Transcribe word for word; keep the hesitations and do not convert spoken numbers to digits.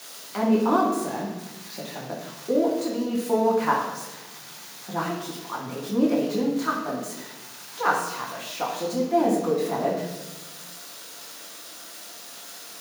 And the answer, said Herbert, ought to be four cows. But I keep on making it eight and twopence. Just have a shot at it, there's a good fellow.